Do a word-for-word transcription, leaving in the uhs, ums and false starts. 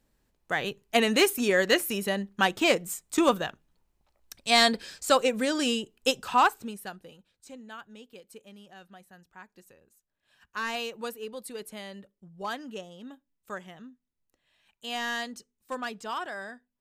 right? And in this year, this season, my kids, two of them. And so it really, it cost me something to not make it to any of my son's practices. I was able to attend one game for him. And for my daughter,